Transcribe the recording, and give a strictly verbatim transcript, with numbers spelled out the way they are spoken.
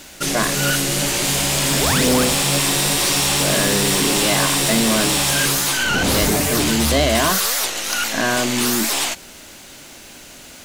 track. So yeah, if anyone's getting something there, um,